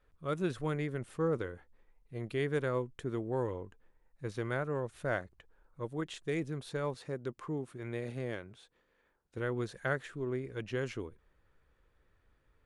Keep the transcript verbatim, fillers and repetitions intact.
Others went even further and gave it out to the world as a matter of fact, of which they themselves had the proof in their hands, that I was actually a Jesuit.